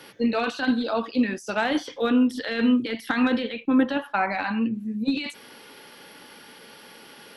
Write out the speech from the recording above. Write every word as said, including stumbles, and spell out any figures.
in Deutschland wie auch in Österreich. Und ähm, jetzt fangen wir direkt mal mit der Frage an. Wie geht's